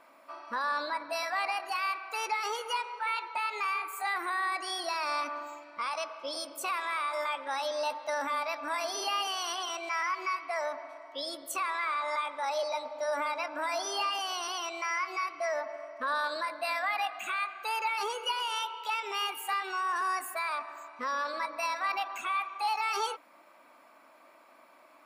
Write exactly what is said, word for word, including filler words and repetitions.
हम देवर जात रही जे पटना सहरिया, अरे पीछा वाला गइल तोहर भैया ननदो, पीछा वाला गइल तोहर भैया ननदो। हम देवर खाते रही जाए के में समोसा, हम देवर खाते रही